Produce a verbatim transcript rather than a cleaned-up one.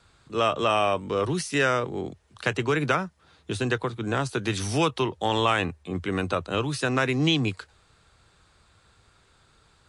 la, la Rusia, categoric da, eu sunt de acord cu dumneavoastră, deci votul online implementat în Rusia n-are nimic